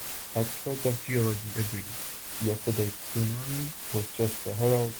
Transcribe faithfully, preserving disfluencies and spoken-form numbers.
Experts of geology agree. Yesterday's tsunami was just the herald